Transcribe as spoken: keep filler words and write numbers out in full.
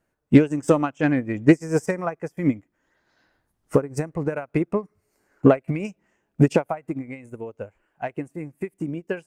using so much energy. This is the same like a swimming. For example, there are people like me which are fighting against the water. I can swim fifty meters